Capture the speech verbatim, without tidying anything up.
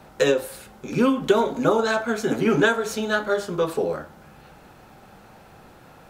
If you don't know that person, if you've never seen that person before,